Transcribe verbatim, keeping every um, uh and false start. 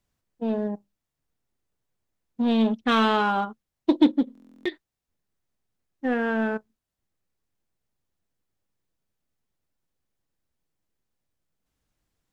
हम्म। हम्म। हाँ। हाँ।